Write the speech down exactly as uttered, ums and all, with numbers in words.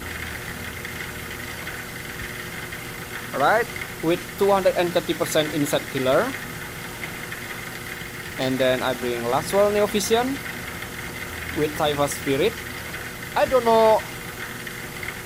Alright, with two hundred thirty percent inside killer. And then I bring Laswell Neo Vision with Taiva Spirit. I don't know